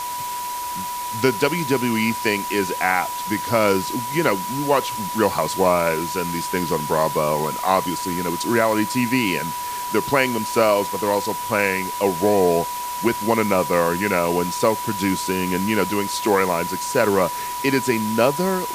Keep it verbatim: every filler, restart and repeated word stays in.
the W W E thing is apt because, you know, we watch Real Housewives and these things on Bravo, and obviously, you know, it's reality T V, and they're playing themselves, but they're also playing a role with one another, you know, and self-producing and, you know, doing storylines, et cetera. It is another